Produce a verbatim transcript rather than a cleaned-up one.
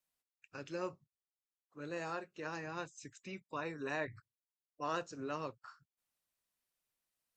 मतलब बोले यार क्या यार, सिक्सटी फाइव लाख, पांच लाख।